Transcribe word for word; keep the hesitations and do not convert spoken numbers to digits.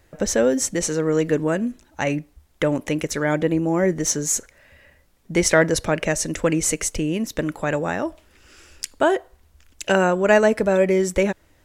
episodes. This is a really good one. I don't think it's around anymore. This is, they started this podcast in twenty sixteen. It's been quite a while. But uh, what I like about it is they have